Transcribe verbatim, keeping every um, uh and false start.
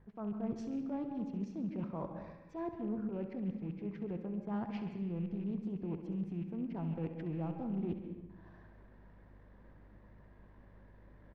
放宽新冠疫情限制后，家庭和政府支出的增加是今年第一季度经济增长的主要动力。